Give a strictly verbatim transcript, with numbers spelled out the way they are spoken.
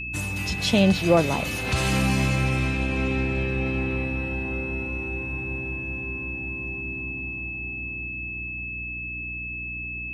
to change your life.